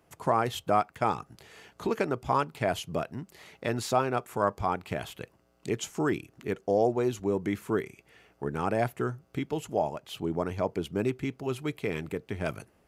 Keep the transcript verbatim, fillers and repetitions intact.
christ dot com. Click on the podcast button and sign up for our podcasting. It's free. It always will be free. We're not after people's wallets. We want to help as many people as we can get to heaven.